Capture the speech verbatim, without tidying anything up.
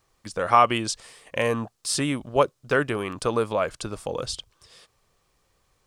their hobbies, and see what they're doing to live life to the fullest.